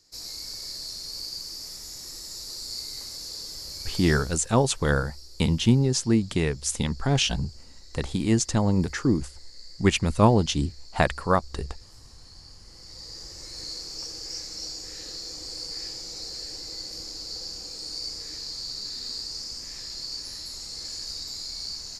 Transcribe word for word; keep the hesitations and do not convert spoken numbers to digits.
Here, as elsewhere, ingeniously gives the impression that he is telling the truth, which mythology had corrupted.